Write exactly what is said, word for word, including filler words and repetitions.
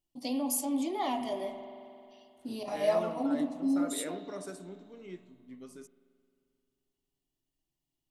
não tem noção de nada, né? E aí, É, ao não, longo a do gente não sabe. É um curso, processo muito bonito de você